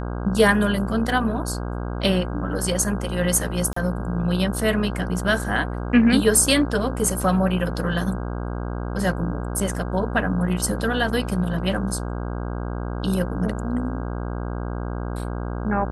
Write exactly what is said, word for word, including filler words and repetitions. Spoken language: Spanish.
ya no la encontramos. Eh, como los días anteriores había estado como muy enferma y cabizbaja, uh-huh. y yo siento que se fue a morir a otro lado. O sea, como se escapó para morirse a otro lado y que no la viéramos. Y yo como... No.